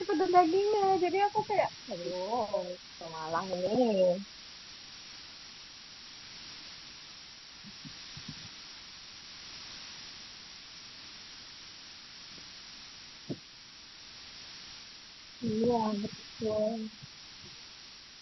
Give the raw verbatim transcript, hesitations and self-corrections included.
sekedar dagingnya. Jadi aku kayak, aduh, Malang ini. Iya, betul.